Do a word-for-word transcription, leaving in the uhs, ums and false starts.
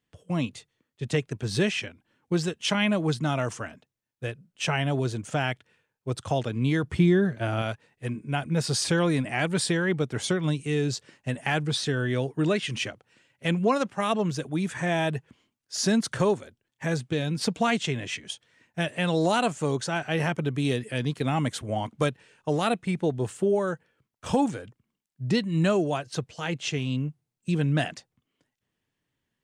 point to take the position was that China was not our friend, that China was, in fact, what's called a near peer, uh, and not necessarily an adversary, but there certainly is an adversarial relationship. And one of the problems that we've had since COVID has been supply chain issues. And, and a lot of folks, I, I happen to be a, an economics wonk, but a lot of people before COVID didn't know what supply chain even meant.